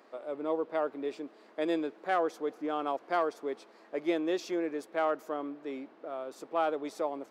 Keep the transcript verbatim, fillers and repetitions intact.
of an overpowered condition. And then the power switch, the on-off power switch. Again, this unit is powered from the uh, supply that we saw on the